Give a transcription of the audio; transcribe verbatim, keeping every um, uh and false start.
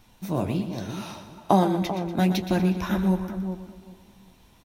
Fori, ond mae'n dibynnu pa mor